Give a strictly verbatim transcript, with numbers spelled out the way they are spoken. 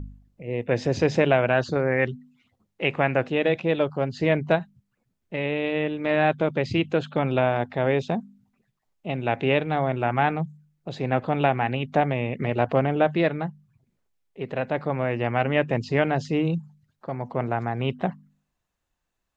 Eh, pues ese es el abrazo de él. Y cuando quiere que lo consienta, él me da topecitos con la cabeza en la pierna o en la mano, o si no con la manita me, me la pone en la pierna y trata como de llamar mi atención así, como con la manita.